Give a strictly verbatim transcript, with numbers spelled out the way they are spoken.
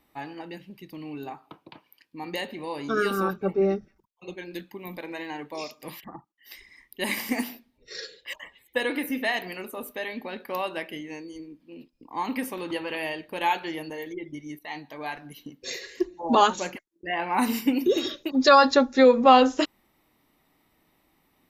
eh, non abbiamo sentito nulla. Ma beati voi, io so Ah, capì. quando prendo il pullman per andare in aeroporto. Cioè, spero che si fermi, non lo so, spero in qualcosa, che in- o anche solo di avere il coraggio di andare lì e dirgli, senta, guardi, ho, ho Basta. qualche problema. Non ce la faccio più, basta.